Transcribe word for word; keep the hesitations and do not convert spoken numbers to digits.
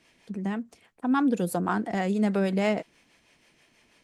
Tamamdır o zaman. Eee, yine böyle